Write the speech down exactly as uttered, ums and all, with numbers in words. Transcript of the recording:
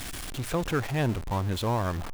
He felt her hand upon his arm.